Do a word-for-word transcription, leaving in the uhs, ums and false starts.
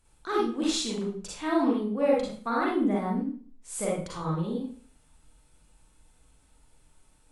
"I wish you would tell me where to find them," said Tommy.